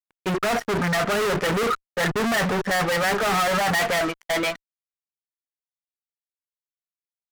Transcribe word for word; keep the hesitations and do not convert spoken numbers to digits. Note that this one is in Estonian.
Ilgaskumine paljudel juhtudel pimeduse või väga halva nägemiseni.